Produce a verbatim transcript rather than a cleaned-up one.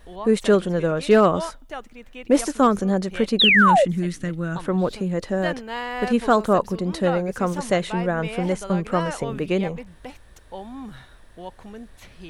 Whose children are those? Yours? Mister Thornton had a pretty good notion whose they were from what he had heard, but he felt awkward in turning the conversation round from this unpromising beginning.